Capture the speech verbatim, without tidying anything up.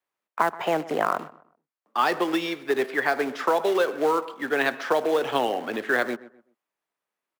our pantheon. I believe that if you're having trouble at work, you're going to have trouble at home. And if you're having